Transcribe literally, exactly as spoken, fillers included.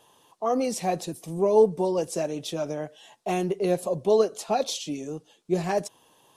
Armies had to throw bullets at each other, and if a bullet touched you, you had to